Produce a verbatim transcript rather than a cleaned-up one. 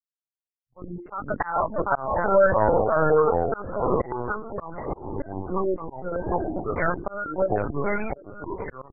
when we talk about power or careful with experience.